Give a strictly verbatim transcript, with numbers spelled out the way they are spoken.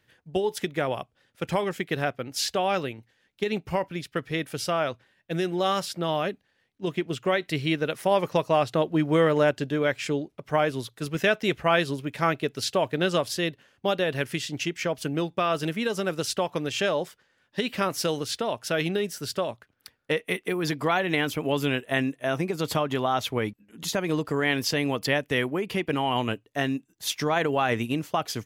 boards could go up, photography could happen, styling, getting properties prepared for sale. And then last night, look, it was great to hear that at five o'clock last night we were allowed to do actual appraisals, because without the appraisals we can't get the stock. And as I've said, my dad had fish and chip shops and milk bars, and if he doesn't have the stock on the shelf, he can't sell the stock. So he needs the stock. It, it, it was a great announcement, wasn't it? And I think, as I told you last week, just having a look around and seeing what's out there, we keep an eye on it. And straight away, the influx of